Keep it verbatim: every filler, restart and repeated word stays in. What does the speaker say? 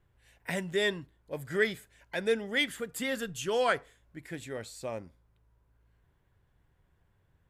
and then of grief, and then reaps with tears of joy because you're a son.